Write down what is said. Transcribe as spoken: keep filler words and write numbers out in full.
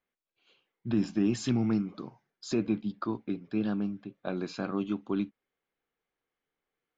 Desde ese momento, se dedicó enteramente al desarrollo político.